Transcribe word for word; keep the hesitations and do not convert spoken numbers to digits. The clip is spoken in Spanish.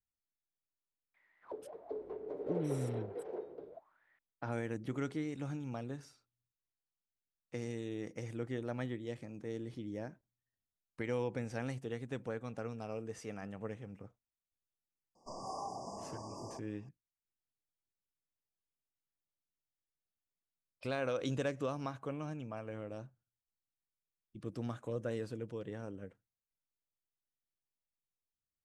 Uh, a ver, yo creo que los animales eh, es lo que la mayoría de gente elegiría, pero pensar en la historia que te puede contar un árbol de cien años, por ejemplo. Sí, sí, sí. Claro, interactúas más con los animales, ¿verdad? Tipo tu mascota y eso le podrías hablar.